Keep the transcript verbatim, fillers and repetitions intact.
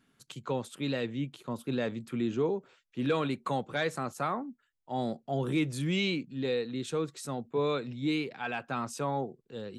qui construit la vie, qui construit la vie de tous les jours. Puis là, on les compresse ensemble. On, on réduit le, les choses qui ne sont pas liées à l'attention euh,